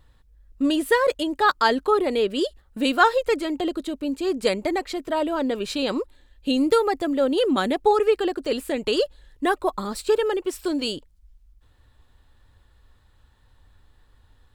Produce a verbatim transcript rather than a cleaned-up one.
Mizar ఇంకా అల్కోర్ అనేవి వివాహిత జంటలకు చూపించే జంట నక్షత్రాలు అన్న విషయం హిందూ మతంలోని మన పూర్వీకులకు తెలుసంటే నాకు ఆశ్చర్యమనిపిస్తుంది.